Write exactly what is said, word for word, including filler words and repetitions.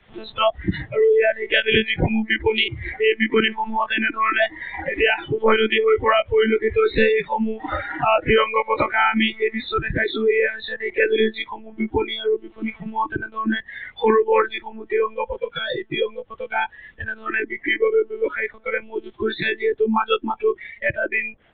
আৰু ইয়াত এতিয়া যদি যিসমূহ বিপণী এই বিপণীসমূহত এনেধৰণে এতিয়া উভৈনদী হৈ পৰা পৰিলক্ষিত হৈছে এইসমূহ তিৰংগ পতাকা আমি এই দৃশ্য দেখাইছো এয়া হৈছে ঢেকিয়াজুলিৰ যিসমূহ বিপণী আৰু বিপণীসমূহত এনেধৰণে সৰু বৰ যিসমূহ তিৰংগ পতাকা এই তিৰংগ পতাকা এনেধৰণে বিক্ৰীৰ বাবে ব্যৱসায়ীসকলে মজুত কৰিছে যিহেতু মাজত মাথো এটা দিন